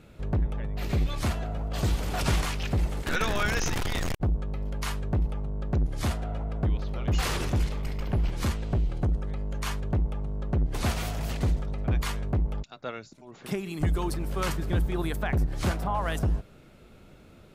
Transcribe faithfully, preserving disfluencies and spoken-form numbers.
Öyle o öyle seki. Kadin, who goes in first, is going to feel the effects. Xantares